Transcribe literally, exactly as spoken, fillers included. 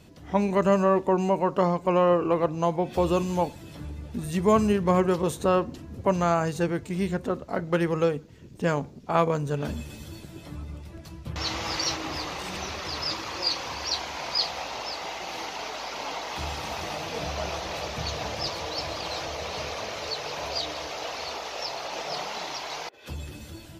সংগঠনৰ কৰ্মকৰ্তাসকলৰ লগত নৱপ্ৰজন্মক জীৱন নিৰ্বাহৰ ব্যৱস্থাপনা হিচাপে কৃষি ক্ষেত্ৰত আগবাঢ়িবলৈ তেওঁ আহ্বান জনায়।